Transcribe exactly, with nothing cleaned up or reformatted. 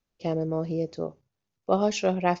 کمه ماهی تو. باهاش راه رفتیم